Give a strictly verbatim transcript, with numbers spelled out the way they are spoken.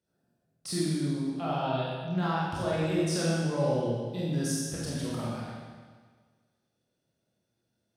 to uh, not play its own role in this potential comeback.